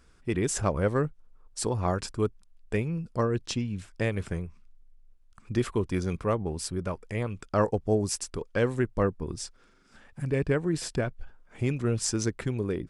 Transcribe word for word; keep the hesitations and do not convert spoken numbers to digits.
It is, however, so hard to attain or achieve anything. Difficulties and troubles without end are opposed to every purpose, and at every step hindrances accumulate,